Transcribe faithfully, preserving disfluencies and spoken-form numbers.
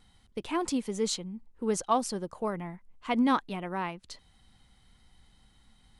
The county physician, who was also the coroner, had not yet arrived.